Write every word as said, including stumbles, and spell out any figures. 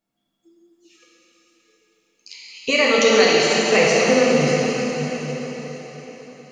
Erano giornalisti presso quella rivista.